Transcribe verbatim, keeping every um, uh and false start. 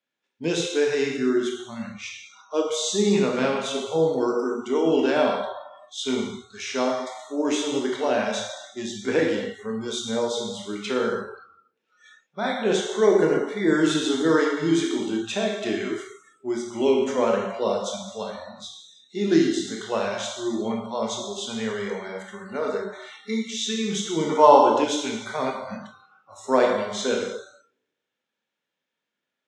Misbehavior is punished. Obscene amounts of homework are doled out. Soon, the shocked foursome of the class is begging for Miss Nelson's return. Magnus Croghan appears as a very musical detective with globe-trotting plots and plans. He leads the class through one possible scenario after another. Each seems to involve a distant continent, a frightening setting.